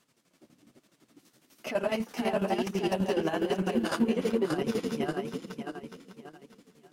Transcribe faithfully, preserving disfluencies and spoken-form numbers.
Cyrraedd Caerdydd a Dylan erbyn chwech munud.